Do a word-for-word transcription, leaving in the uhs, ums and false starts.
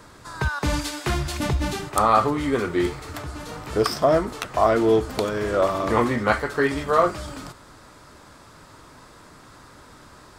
Uh, who are you gonna be? This time, I will play, uh... You wanna be Mecha Crazy Frog?